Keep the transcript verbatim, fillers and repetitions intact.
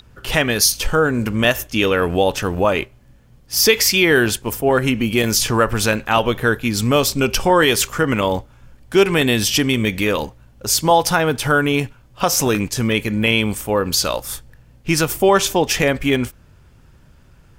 chemist turned meth dealer Walter White. Six years before he begins to represent Albuquerque's most notorious criminal, Goodman is Jimmy McGill, a small-time attorney hustling to make a name for himself. He's a forceful champion